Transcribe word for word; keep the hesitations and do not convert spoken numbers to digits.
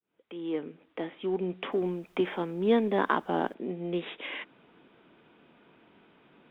die das Judentum diffamierende, aber nicht